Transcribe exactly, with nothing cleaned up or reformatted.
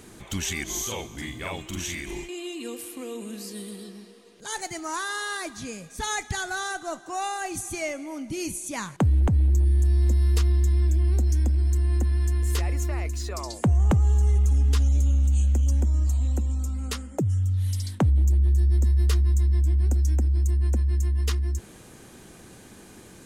Alto Giro, sobe Alto Giro. Larga de mod, solta logo coice, mundícia. Satisfaction.